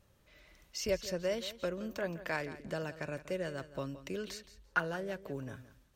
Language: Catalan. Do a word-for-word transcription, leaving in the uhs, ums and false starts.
S'hi accedeix per un trencall de la carretera de Pontils a la llacuna.